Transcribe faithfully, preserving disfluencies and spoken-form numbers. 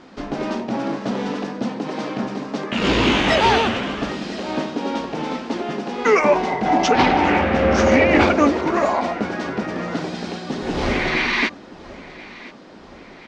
저기 귀하는구나.